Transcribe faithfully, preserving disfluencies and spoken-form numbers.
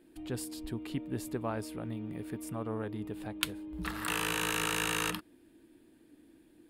just to keep this device running if it's not already defective.